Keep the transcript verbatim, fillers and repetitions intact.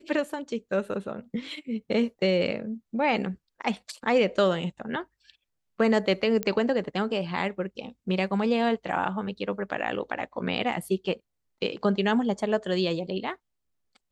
pero son chistosos, son. Este, bueno, hay, hay de todo en esto, ¿no? Bueno, te, te, te cuento que te tengo que dejar porque mira cómo he llegado al trabajo, me quiero preparar algo para comer, así que eh, continuamos la charla otro día, ¿ya, Leila?